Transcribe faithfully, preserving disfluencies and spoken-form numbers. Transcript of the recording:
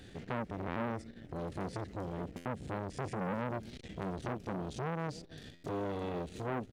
esperamos a Francisco Francisco Mora en las últimas horas. Eh, fue